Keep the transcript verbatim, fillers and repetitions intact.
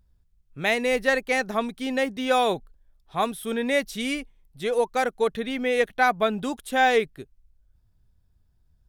मैनेजरकेँ धमकी नहि दियौक। हम सुनने छी जे ओकर कोठरीमे एकटा बन्दूक छैक।